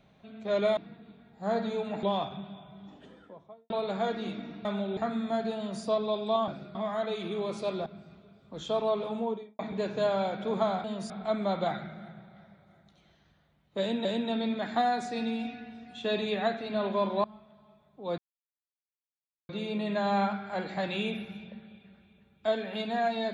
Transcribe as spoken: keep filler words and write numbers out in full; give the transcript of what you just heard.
كلام هدي الله، وخير الهدي محمد صلى الله عليه وسلم، وشر الأمور محدثاتها. أما بعد، فإن إن من محاسن شريعتنا الغراء وديننا الحنيف العناية